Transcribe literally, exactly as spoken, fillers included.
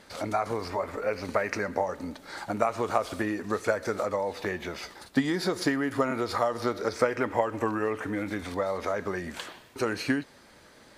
And that was what is vitally important, and that would have to be reflected at all stages. The use of seaweed when it is harvested is vitally important for rural communities as well, as I believe. There is huge